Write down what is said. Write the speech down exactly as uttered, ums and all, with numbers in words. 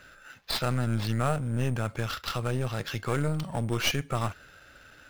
Sam Nzima naît d'un père travailleur agricole embauché par un